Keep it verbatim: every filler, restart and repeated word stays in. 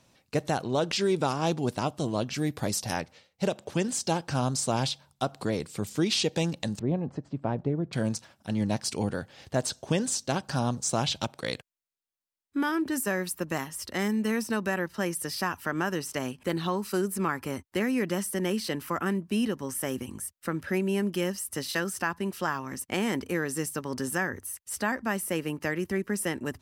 Get that luxury vibe without the luxury price tag. Hit up quince.com slash upgrade for free shipping and three sixty-five day returns on your next order. That's quince.com slash upgrade. Mom deserves the best, and there's no better place to shop for Mother's Day than Whole Foods Market. They're your destination for unbeatable savings, from premium gifts to show-stopping flowers and irresistible desserts. Start by saving thirty-three percent with